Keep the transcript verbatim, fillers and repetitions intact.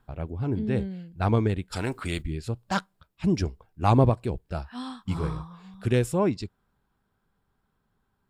라고 하는데 음. 남아메리카는 그에 비해서 딱 한 종 라마밖에 없다 이거예요. 아. 그래서 이제